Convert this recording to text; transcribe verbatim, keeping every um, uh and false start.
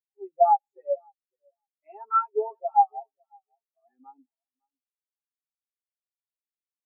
God said, am I your God? Or am I not?